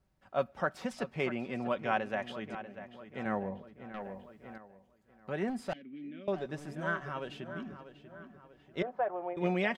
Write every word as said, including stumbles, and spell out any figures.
of participating in what God is actually doing in our world. But inside, we know that this is not how it should be. Inside, when we, when we actually